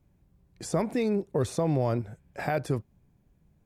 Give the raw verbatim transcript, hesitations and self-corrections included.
something or someone had to